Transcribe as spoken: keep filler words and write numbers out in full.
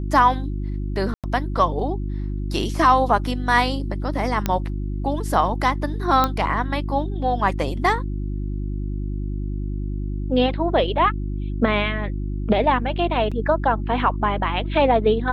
Xong từ hộp bánh cũ, chỉ Khâu và Kim Mây, mình có thể làm một cuốn sổ cá tính hơn cả mấy cuốn mua ngoài tiệm đó. Nghe thú vị đó. Mà để làm mấy cái này thì có cần phải học bài bản hay là gì không?